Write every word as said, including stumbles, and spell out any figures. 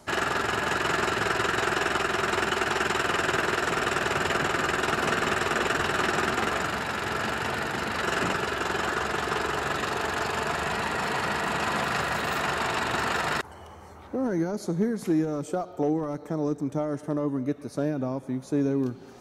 Alright guys, so here's the uh, shop floor. I kind of let them tires turn over and get the sand off. You can see they were